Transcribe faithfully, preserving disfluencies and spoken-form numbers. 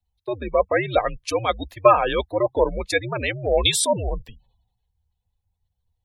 ତ ଦେବା ପାଇଁ ଲାଞ୍ଚ ମାଗୁଥିବା ଆୟକର କର୍ମଚାରୀମାନେ ମଣିଷ ନୁହନ୍ତି।